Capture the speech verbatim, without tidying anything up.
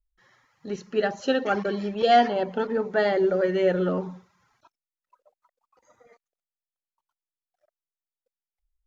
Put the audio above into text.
L'ispirazione quando gli viene è proprio bello vederlo.